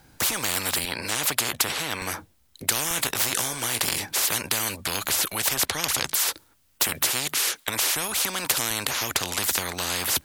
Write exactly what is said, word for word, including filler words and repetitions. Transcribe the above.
humanity navigate to him, God the Almighty sent down books with his prophets to teach and show humankind how to live their lives